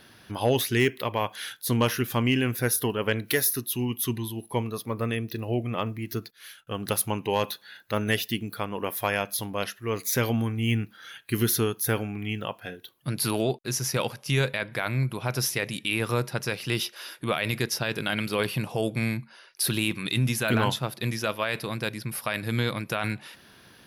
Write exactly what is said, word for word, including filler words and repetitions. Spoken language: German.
im Haus lebt, aber zum Beispiel Familienfeste oder wenn Gäste zu, zu Besuch kommen, dass man dann eben den Hogan anbietet, ähm, dass man dort dann nächtigen kann oder feiert zum Beispiel oder Zeremonien, gewisse Zeremonien abhält. Und so ist es ja auch dir ergangen. Du hattest ja die Ehre, tatsächlich über einige Zeit in einem solchen Hogan zu leben, in dieser genau. Landschaft, in dieser Weite, unter diesem freien Himmel und dann